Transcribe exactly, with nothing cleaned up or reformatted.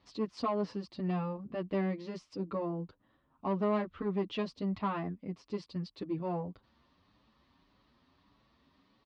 It solaces to know that there exists a gold, although I prove it just in time, its distance to behold.